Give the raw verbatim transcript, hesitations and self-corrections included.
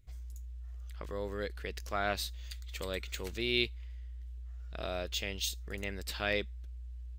hover over it, create the class, Control A, Control V, uh, change, rename the type,